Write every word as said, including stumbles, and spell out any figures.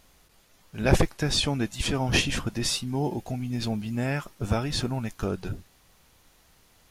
L'affectation des différents chiffres décimaux aux combinaisons binaires varie selon les codes.